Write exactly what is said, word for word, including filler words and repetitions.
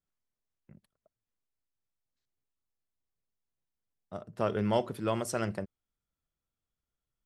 آه، طيب الموقف اللي هو مثلا كان